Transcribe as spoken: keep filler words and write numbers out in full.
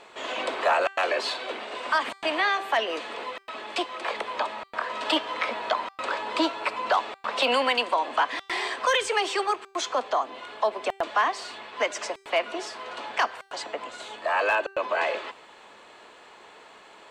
Καλά λες. Αθηνά Αφαλίδου. Τικ-τοκ, τικ-τοκ, τικ-τοκ. Κινούμενη βόμβα. Κορίτσι με χιούμορ που σκοτώνει. Όπου και αν πας, δεν τις ξεφεύγεις, κάπου θα σε πετύχει. Καλά το πάει.